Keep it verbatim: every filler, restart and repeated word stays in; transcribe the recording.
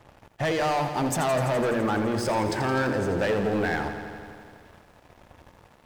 Hey y'all, I'm Tyler Hubbard and my new song Turn is available now.